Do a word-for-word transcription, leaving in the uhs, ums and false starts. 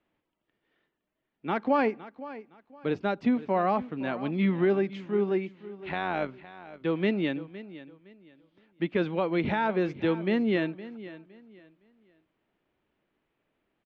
Not quite, not quite, not quite. But it's not too far off from that when you really, truly have dominion. Because what we have is dominion